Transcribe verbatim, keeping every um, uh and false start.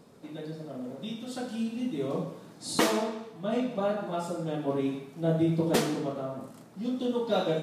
Tingnan nyo sa camera. Dito sa gilid yun. So, may bad muscle memory na dito kayo tumatama. Yung tunog kagad.